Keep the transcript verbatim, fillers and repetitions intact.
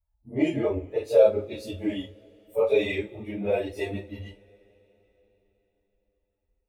million e caado pecce joyi fota e ujunnaaje temedde ɗiɗi